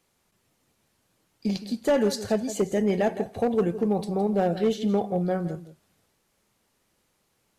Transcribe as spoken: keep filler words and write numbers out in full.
Il quitta l'Australie cette année-là pour prendre le commandement d'un régiment en Inde.